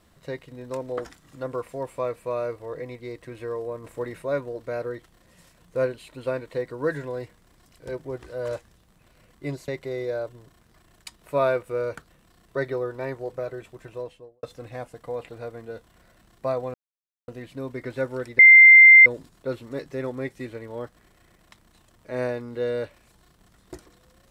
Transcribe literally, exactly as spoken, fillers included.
taking the normal number four five five or N E D A two oh one forty-five volt battery that it's designed to take originally, it would uh, intake a um, five uh, regular nine volt batteries, which is also less than half the cost of having to buy one of these new, because Eveready don't doesn't they don't make these anymore. And uh,